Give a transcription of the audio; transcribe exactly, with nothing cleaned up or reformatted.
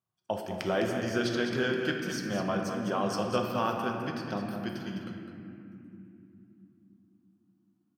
Auf den Gleisen dieser Strecke gibt es mehrmals im Jahr Sonderfahrten mit Dampfbetrieb.